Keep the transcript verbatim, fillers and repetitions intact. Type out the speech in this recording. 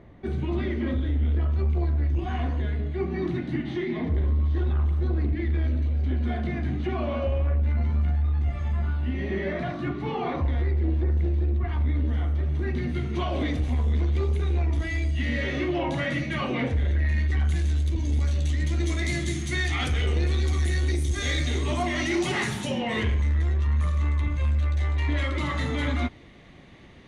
Believe it. Got the boys be black. Okay. Your music too cheap. Okay. You're not silly either. Sit back and enjoy. Yeah, that's your boy. Okay. We musicians and rapping, rapping, singing and flowing. Producing the ring. Yeah, you already know it. Okay. Man, rapping is cool, but you really wanna hear me spit? I do. You really wanna hear me spit? They do. Okay, you asked for it. Yeah, Marcus, ladies.